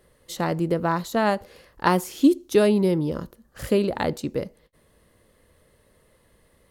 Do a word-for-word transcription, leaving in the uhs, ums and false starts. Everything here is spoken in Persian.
شدید وحشت از هیچ جایی نمیاد. خیلی عجیبه.